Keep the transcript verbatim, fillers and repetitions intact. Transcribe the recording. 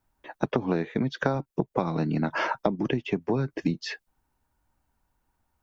A tohle je chemická popálenina a bude tě bolet víc.